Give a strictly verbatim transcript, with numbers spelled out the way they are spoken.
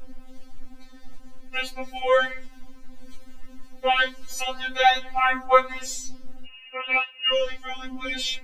As before, find something that I witness, but not really, really wish.